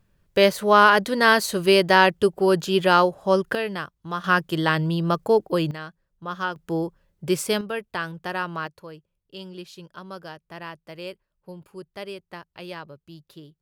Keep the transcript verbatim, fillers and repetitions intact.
ꯄꯦꯁꯋꯥ ꯑꯗꯨꯅ ꯁꯨꯚꯦꯗꯥꯔ ꯇꯨꯀꯣꯖꯤ ꯔꯥꯎ ꯍꯣꯜꯀꯔꯅ ꯃꯍꯥꯛꯀꯤ ꯂꯥꯟꯃꯤ ꯃꯀꯣꯛ ꯑꯣꯏꯅ ꯃꯍꯥꯛꯄꯨ ꯗꯤꯁꯦꯝꯕꯔ ꯇꯥꯡ ꯇꯔꯥꯃꯥꯊꯣꯢ, ꯢꯪ ꯂꯤꯁꯤꯡ ꯑꯃꯒ ꯇꯔꯥꯇꯔꯦꯠ ꯍꯨꯝꯐꯨꯇꯔꯦꯠꯇ ꯑꯌꯥꯕ ꯄꯤꯈꯤ꯫